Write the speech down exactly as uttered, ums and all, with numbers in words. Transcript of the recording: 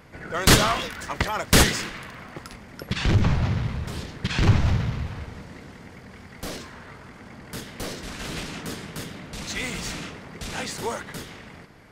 Turns out, I'm kind of crazy. Jeez, nice work.